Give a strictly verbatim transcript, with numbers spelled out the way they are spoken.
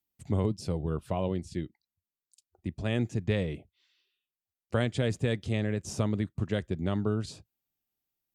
mode, so we're following suit. The plan today, franchise tag candidates, some of the projected numbers.